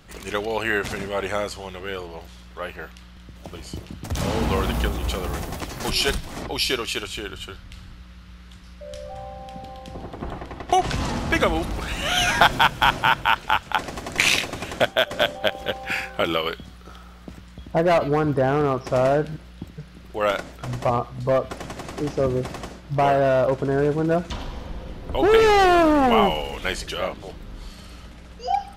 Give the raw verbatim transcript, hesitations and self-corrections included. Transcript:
Need a wall here if anybody has one available. Right here, please. Oh lord, they're killing each other right now. Oh shit! Oh shit! Oh shit! Oh shit! Oh shit! Boop! Peekaboo! I love it. I got one down outside. Where at? Buck. Buck. He's over by the uh, open area window. Okay. Wow! Nice job.